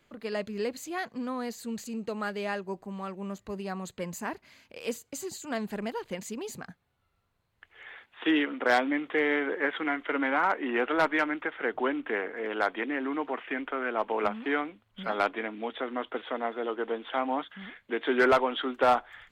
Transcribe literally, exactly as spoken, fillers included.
Porque la epilepsia no es un síntoma de algo como algunos podíamos pensar, es, es una enfermedad en sí misma. Sí, realmente es una enfermedad y es relativamente frecuente. Eh, la tiene el uno por ciento de la población, uh-huh. o sea, la tienen muchas más personas de lo que pensamos. Uh-huh. De hecho, yo en la consulta